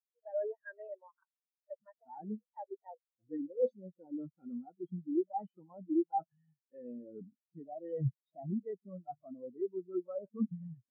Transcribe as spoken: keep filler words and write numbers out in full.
برای همه ما هست. خدمت بله تبریک زنده باشین ان شاءالله. سلامت باشین. درود بر شما، درود بر پدر شهیدتون و خانواده بزرگوارتون.